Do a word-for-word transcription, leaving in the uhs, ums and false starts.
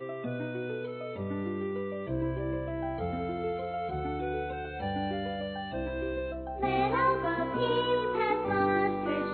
Little Bo Peep